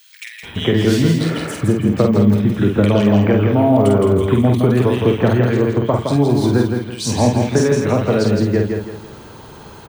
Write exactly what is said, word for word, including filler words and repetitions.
Kelly Holly, vous êtes une femme à multiples talents et engagement. Euh, tout le monde connaît votre carrière et votre parcours. Vous êtes rendu célèbre grâce à la navigation.